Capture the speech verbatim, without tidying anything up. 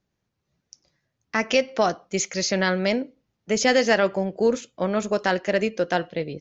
Aquest pot, discrecionalment, deixar desert el concurs o no esgotar el crèdit total previst.